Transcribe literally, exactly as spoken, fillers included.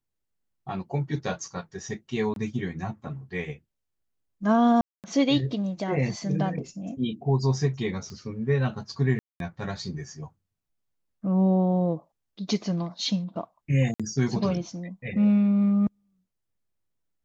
あの、コンピューター使って設計をできるようになったので、ああ、それで一気にじゃあで、そ進んれだんでですね。に構造設計が進んで、なんか作れるようになったらしいんですよ。おー、技術の進化。ええ、そういうすことごいでですすね。ね。えうーえ。ん。